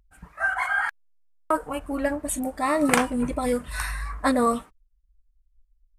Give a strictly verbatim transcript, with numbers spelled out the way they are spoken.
May kulang pa sa mukha nyo kung hindi pa kayo, ano,